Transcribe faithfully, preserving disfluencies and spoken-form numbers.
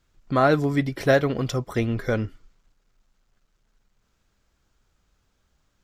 Mal, wo wir die Kleidung unterbringen können.